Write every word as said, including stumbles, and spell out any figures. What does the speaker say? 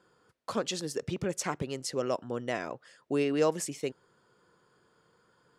consciousness that people are tapping into a lot more now. We we obviously think